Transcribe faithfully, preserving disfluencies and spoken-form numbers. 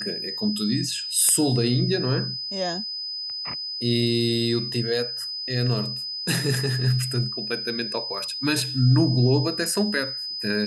é como tu dizes, sul da Índia, não é? Yeah. E o Tibete é a norte. Portanto, completamente opostos. Mas no globo até são perto. Até